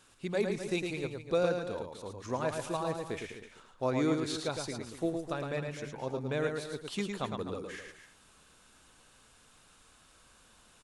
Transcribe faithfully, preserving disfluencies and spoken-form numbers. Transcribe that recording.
He may be thinking of bird dogs or dry fly fishing while you are discussing the fourth dimension or the merits of cucumber lotion.